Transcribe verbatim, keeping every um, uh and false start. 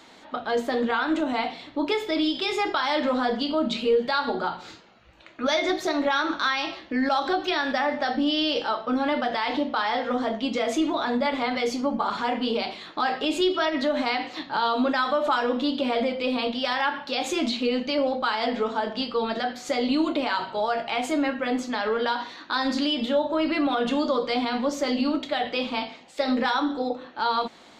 संग्राम जो है वो किस तरीके से पायल रोहतगी को झेलता होगा। वेल well, जब संग्राम आए लॉकअप के अंदर तभी उन्होंने बताया कि पायल रोहतगी जैसी वो अंदर है वैसी वो बाहर भी है, और इसी पर जो है मुनावर फारूकी कह देते हैं कि यार आप कैसे झेलते हो पायल रोहतगी को, मतलब सैल्यूट है आपको। और ऐसे में प्रिंस नरूला, अंजलि, जो कोई भी मौजूद होते हैं वो सैल्यूट करते हैं संग्राम को। आ,